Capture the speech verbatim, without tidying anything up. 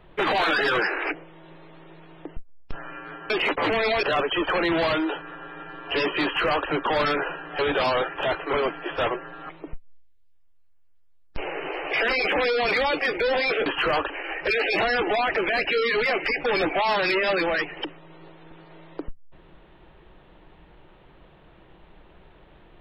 The corner here. twenty-one, copy two twenty-one. J C's truck to the corner, heavy dollar, taxi one fifty-seven. Training twenty-one, do you want these buildings? This truck. Is this entire block evacuated? We have people in the bar in the alleyway.